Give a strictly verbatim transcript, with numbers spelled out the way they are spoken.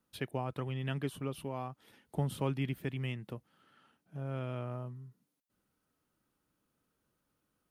S quattro, quindi neanche sulla sua console di riferimento. Uh,